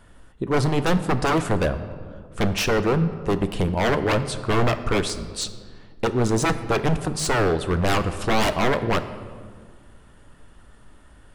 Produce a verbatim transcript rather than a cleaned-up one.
It was an eventful day for them. From children, they became all at once grown-up persons. It was as if their infant souls were now to fly all at once